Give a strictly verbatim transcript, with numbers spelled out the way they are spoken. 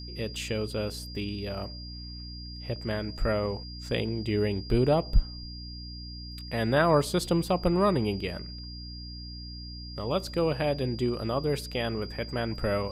it shows us the uh, Hitman Pro thing during boot up. And now our system's up and running again. Now let's go ahead and do another scan with Hitman Pro